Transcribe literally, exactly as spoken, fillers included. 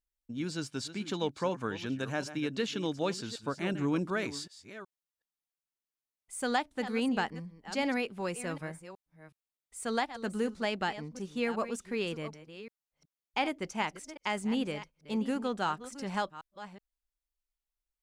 Uses the Speechelo Pro version that has the additional voices for Andrew and Grace. Select the green button, Generate Voiceover. Select the blue play button to hear what was created. Edit the text, as needed, in Google Docs to help.